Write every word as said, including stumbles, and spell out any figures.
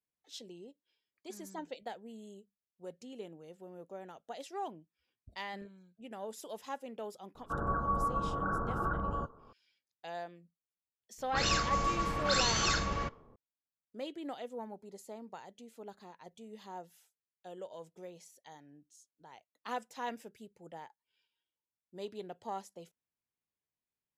actually, this mm. is something that we were dealing with when we were growing up, but it's wrong. And, mm. you know, sort of having those uncomfortable conversations, definitely. Um, so I, I do feel like maybe not everyone will be the same, but I do feel like I, I do have a lot of grace, and like I have time for people that maybe in the past they